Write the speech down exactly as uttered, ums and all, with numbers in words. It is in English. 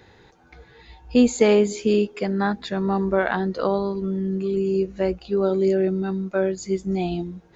He says he cannot remember and only vaguely remembers his name.